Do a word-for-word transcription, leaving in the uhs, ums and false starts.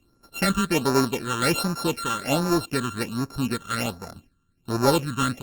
Some people believe that relationships are only as good as what you can get out of them. The world you bring to